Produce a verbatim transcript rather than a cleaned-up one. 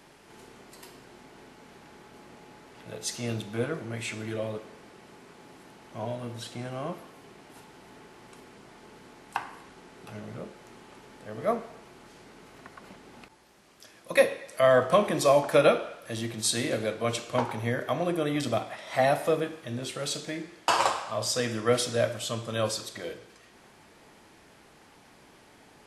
That skin's better. We'll make sure we get all the, all of the skin off. There we go. There we go. Okay, our pumpkin's all cut up. As you can see, I've got a bunch of pumpkin here. I'm only going to use about half of it in this recipe. I'll save the rest of that for something else that's good.